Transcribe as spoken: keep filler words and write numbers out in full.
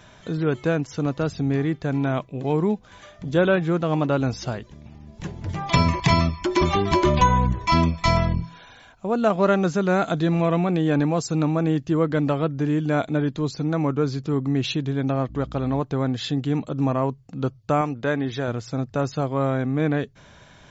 زوتان سنتا سميريتن غورو جلا جود غمدالن ساي ولا غورا نزلا ادي مورمني يعني موصن مني تي وغن دغدري نريتو سن مدوزيتو غميشي دي نغرت وقلنا وتوان شينكيم ادمراو دتام داني جار سنتا ساغ من